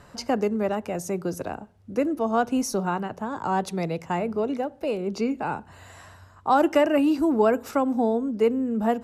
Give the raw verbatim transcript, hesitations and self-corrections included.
आज का दिन मेरा कैसे गुजरा? दिन बहुत ही सुहाना था। आज मैंने खाए गोलगप्पे, जी हाँ। और कर रही हूँ वर्क फ्रॉम होम। दिन भर